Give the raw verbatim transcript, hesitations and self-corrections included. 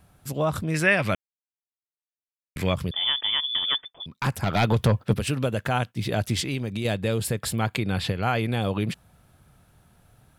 לברוח מזה, אבל לברוח מזה. את הרג אותו, ופשוט בדקה ה-תשעים הגיע הדאוס אקס מאקינה שלה, הנה ההורים